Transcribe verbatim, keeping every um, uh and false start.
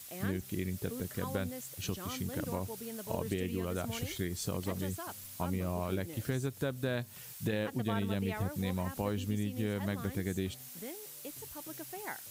nők érintettek ebben, és ott is inkább a, a bélgyulladásos része az, ami, ami a legkifejezettebb, de, de ugyanígy említhetném a pajzsmirigy megbetegedést.